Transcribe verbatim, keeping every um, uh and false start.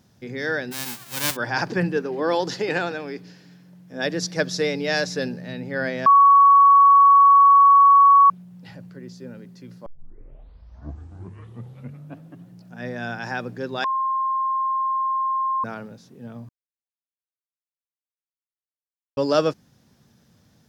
here, and then whatever happened to the world, you know, and then we, and I just kept saying yes, and, and here I am. Pretty soon I'll be too far. I, uh, I have a good life. Anonymous, you know. The love of